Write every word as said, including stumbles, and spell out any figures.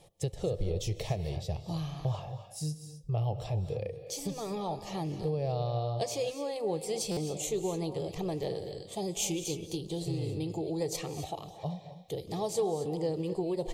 这特别去看了一下，哇哇，这蛮好看的哎，其实蛮好看的。对啊，而且因为我之前有去过那个他们的算是取景地，就是名古屋的长华。哦，对，然后是我那个名古屋的